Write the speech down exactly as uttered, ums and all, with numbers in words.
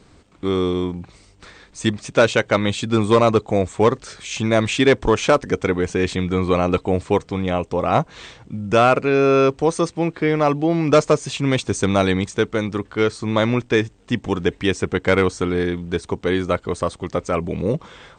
uh, simțit așa că am ieșit din zona de confort și ne-am și reproșat că trebuie să ieșim din zona de confort unii altora, dar uh, pot să spun că e un album, de asta se și numește Semnale Mixte, pentru că sunt mai multe tipuri de piese pe care o să le descoperiți dacă o să ascultați albumul.